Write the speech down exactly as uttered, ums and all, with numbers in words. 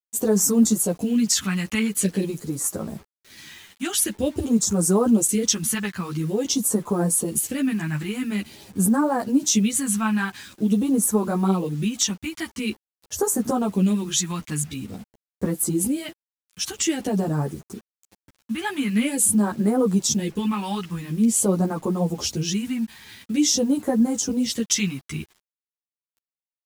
sestra Sunčica Kunić, klanjateljica krvi Kristove. Još se poprilično zorno sjećam sebe kao djevojčice koja se s vremena na vrijeme znala ničim izazvana u dubini svoga malog bića pitati što se to nakon ovog života zbiva. Preciznije, što ću ja tada raditi? Bila mi je nejasna, nelogična i pomalo odbojna misao da nakon ovog što živim više nikad neću ništa činiti.